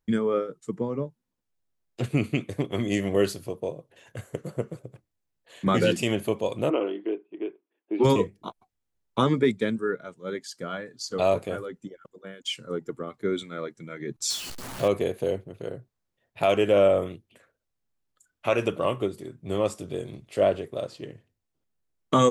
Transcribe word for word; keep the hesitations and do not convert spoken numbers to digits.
You know uh, football at all? I'm even worse at football. My Who's bad. your team in football? No, no, no, you're good. You're good. Who's your Well, team? I- I'm a big Denver Athletics guy, Ah, so I okay. like the Avalanche, I like the Broncos, and I like the Nuggets. Okay, fair, fair, fair. How did um how did the Broncos do? They must have been tragic last year.